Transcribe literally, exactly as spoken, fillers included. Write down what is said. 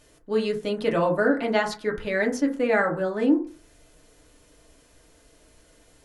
Will you think it over and ask your parents if they are willing?